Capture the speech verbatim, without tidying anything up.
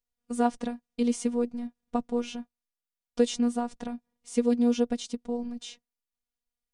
Завтра или сегодня, попозже. Точно завтра, сегодня уже почти полночь.